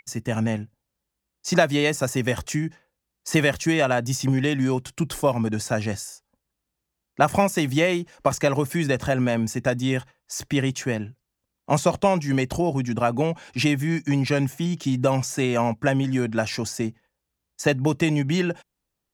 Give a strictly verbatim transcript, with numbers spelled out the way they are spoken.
éternelle. Si la vieillesse a ses vertus, s'évertuer à la dissimuler lui ôte toute forme de sagesse. La France est vieille parce qu'elle refuse d'être elle-même, c'est-à-dire spirituelle. En sortant du métro rue du Dragon, j'ai vu une jeune fille qui dansait en plein milieu de la chaussée. Cette beauté nubile